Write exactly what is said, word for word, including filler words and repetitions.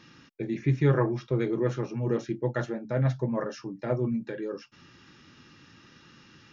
Edificio robusto de gruesos muros y pocas ventanas como resultado un interior oscuro.